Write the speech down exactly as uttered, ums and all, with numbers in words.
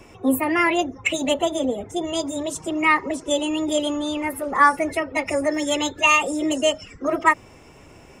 İnsanlar oraya kıybete geliyor. Kim ne giymiş, kim ne yapmış, gelinin gelinliği nasıl, altın çok takıldı mı, yemekler iyi miydi, grup